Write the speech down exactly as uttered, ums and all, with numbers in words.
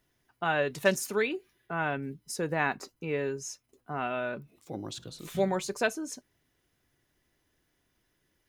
Uh, defense three. Um, so that is uh, four more successes. Four more successes.